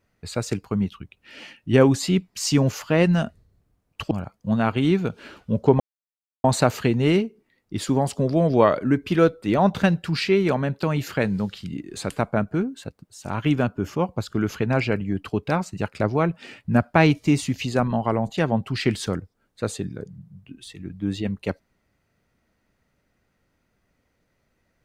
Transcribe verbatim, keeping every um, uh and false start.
Ça, c'est le premier truc. Il y a aussi, si on freine trop, voilà, on arrive, on commence à freiner, et souvent ce qu'on voit, on voit le pilote est en train de toucher et en même temps il freine. Donc il, ça tape un peu, ça, ça arrive un peu fort parce que le freinage a lieu trop tard, c'est-à-dire que la voile n'a pas été suffisamment ralentie avant de toucher le sol. Ça, c'est le, c'est le deuxième cas.